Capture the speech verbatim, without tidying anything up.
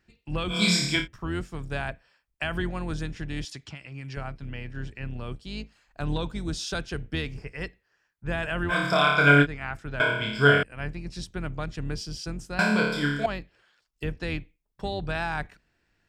Loki's good proof of that. Everyone was introduced to Kang and Jonathan Majors in Loki, and Loki was such a big hit that everyone thought that everything after that would be great. And I think it's just been a bunch of misses since then. But to your point, if they pull back